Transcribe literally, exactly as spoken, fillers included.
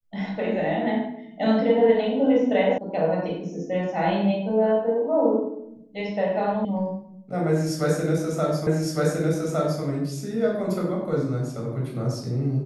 Pois é, né. Eu não queria fazer nem pelo estresse, porque ela vai ter que se estressar e nem pela pelo valor. Eu espero que ela não novo. Não, mas isso vai ser necessário, só- mas isso vai ser necessário somente se acontecer alguma coisa, né? Se ela continuar assim.